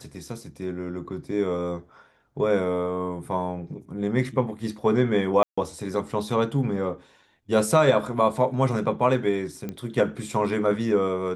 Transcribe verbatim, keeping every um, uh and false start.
C'était ça, c'était le, le côté. euh, ouais, euh, enfin, les mecs, je sais pas pour qui ils se prenaient, mais ouais, bon, ça c'est les influenceurs et tout, mais euh, il y a ça, et après, bah, enfin, moi j'en ai pas parlé, mais c'est le truc qui a le plus changé ma vie. euh,